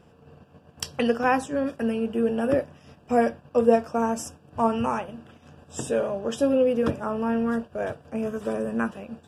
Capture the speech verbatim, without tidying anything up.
in the classroom, and then you do another part of that class online. So we're still going to be doing online work, but I guess it's better than nothing.